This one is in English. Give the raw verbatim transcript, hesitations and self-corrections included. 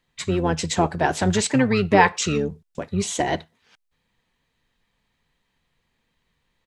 we want to talk about. So I'm just going to read back to you what you said.